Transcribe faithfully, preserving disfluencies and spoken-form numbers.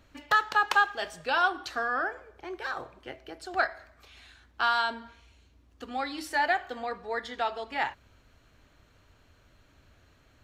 Up, up, up, let's go, turn and go, get, get to work. Um, the more you set up, the more bored your dog will get.